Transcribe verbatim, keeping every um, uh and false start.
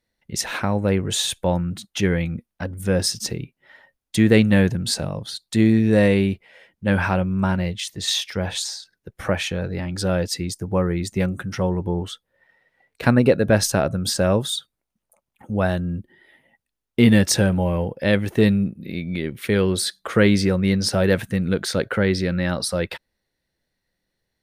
It's how they respond during adversity. Do they know themselves? Do they know how to manage the stress, the pressure, the anxieties, the worries, the uncontrollables? Can they get the best out of themselves when inner turmoil, everything it feels crazy on the inside, everything looks like crazy on the outside?